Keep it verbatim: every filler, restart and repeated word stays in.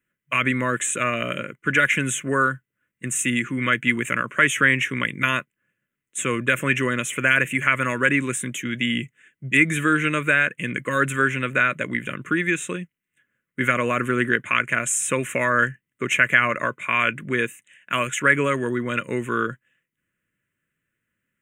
Bobby Marks' uh, projections were and see who might be within our price range, who might not. So definitely join us for that. If you haven't already listened to the Bigs version of that and the Guards version of that that we've done previously, we've had a lot of really great podcasts so far. Go check out our pod with Alex Regula, where we went over